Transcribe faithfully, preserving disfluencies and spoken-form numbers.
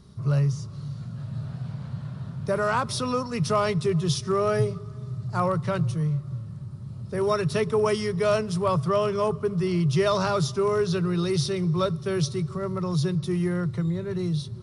place that are absolutely trying to destroy our country. They want to take away your guns while throwing open the jailhouse doors and releasing bloodthirsty criminals into your communities.